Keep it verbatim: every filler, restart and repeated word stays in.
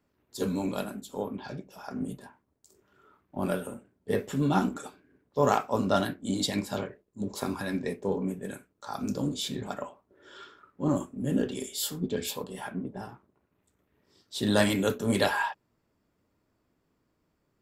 전문가는 조언하기도 합니다. 오늘은 베푼 만큼 돌아온다는 인생사를 묵상하는 데 도움이 되는 감동 실화로 어느 며느리의 수기를 소개합니다. 신랑이 너뚱이라